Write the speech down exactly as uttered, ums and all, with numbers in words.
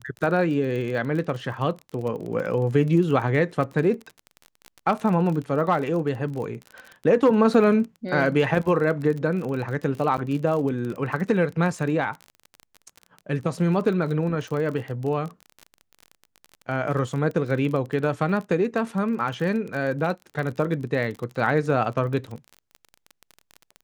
ابتدى ي يعمل لي ترشيحات و و وفيديوز وحاجات، فابتديت أفهم هُم بيتفرّجوا على إيه وبيحبوا إيه. لقيتهم مثلًا آآ إمم. بيحبوا الراب جدًا والحاجات اللي طالعة جديدة وال والحاجات اللي رتمها سريع. التصميمات المجنونة شوية بيحبوها. آآ الرسومات الغريبة وكده، فأنا ابتديت أفهم عشان آآ ده كان الtarget بتاعي، كنت عايز أتارجتهم.